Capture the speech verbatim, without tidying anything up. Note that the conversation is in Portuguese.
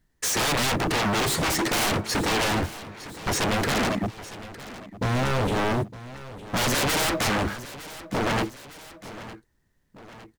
Sim, né? Porque o bolso vai ser caro, você tá ligado? Vai ser bem caro. Uhum. Mas é barato, né?